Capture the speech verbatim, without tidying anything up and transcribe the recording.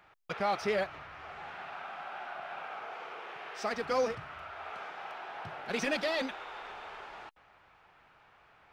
The cards here. Sight of goal. And he's in again.